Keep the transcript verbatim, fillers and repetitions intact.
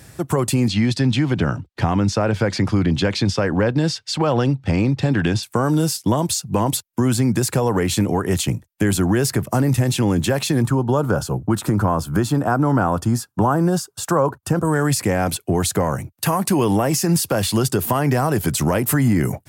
The proteins used in Juvederm. Common side effects include injection site redness, swelling, pain, tenderness, firmness, lumps, bumps, bruising, discoloration, or itching. There's a risk of unintentional injection into a blood vessel, which can cause vision abnormalities, blindness, stroke, temporary scabs, or scarring. Talk to a licensed specialist to find out if it's right for you.